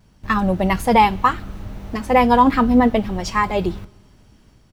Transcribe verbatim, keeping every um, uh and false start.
อ้าวหนูเป็นนักแสดงปะนักแสดงก็ต้องทำให้มันเป็นธรรมชาติได้ดิ